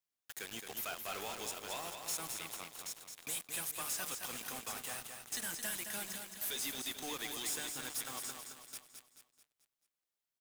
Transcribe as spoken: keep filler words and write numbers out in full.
Connu pour faire valoir vos avoirs sans vous les prendre. Mais quand vous pensez à votre premier compte bancaire, tu sais, dans le temps à l'école, vous faisiez vos dépôts avec vos cents dans la petite enveloppe.